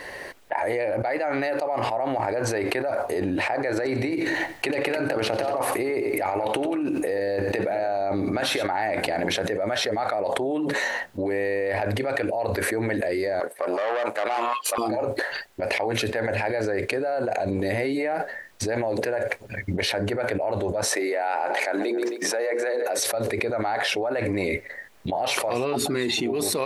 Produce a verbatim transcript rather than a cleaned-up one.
هي بعيد عن ان هي طبعا حرام وحاجات زي كده، الحاجه زي دي كده كده انت مش هتعرف ايه على طول اه تبقى ماشيه معاك، يعني مش هتبقى ماشيه معاك على طول وهتجيبك الارض في يوم من الايام. فاللي هو انت مهما فكرت ما تحاولش تعمل حاجه زي كده، لان هي زي ما قلت لك مش هتجيبك الارض وبس، هي هتخليك زيك زي الاسفلت كده معاكش ولا جنيه، ما اشفر. خلاص ماشي. بص